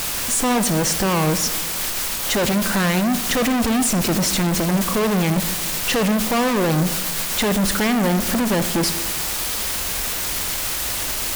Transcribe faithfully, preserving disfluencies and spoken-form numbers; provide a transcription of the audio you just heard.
Sides of the stalls. Children crying, children dancing to the strings of an accordion, children quarreling, children scrambling for the refuse